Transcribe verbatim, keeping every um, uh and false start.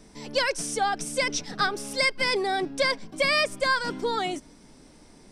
You're toxic, I'm slipping under taste of a poison.